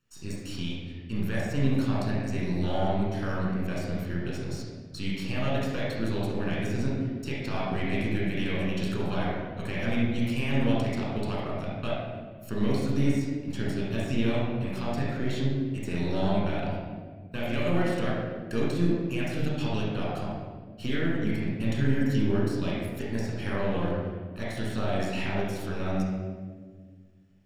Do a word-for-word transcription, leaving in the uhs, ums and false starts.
is key. Investing in content is a long-term investment for your business. So you cannot expect results overnight. This isn't TikTok where you make a good video and you just go viral. Okay, I mean, you can go on TikTok, we'll talk about that. But for most of these, in terms of S E O and content creation, it's a long battle. Now, if you don't know where to start, go to answer the public dot com. Here, you can enter your keywords like fitness apparel or exercise habits for nuns.